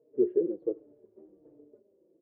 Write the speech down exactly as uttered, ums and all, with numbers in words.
Piocher, mais soit.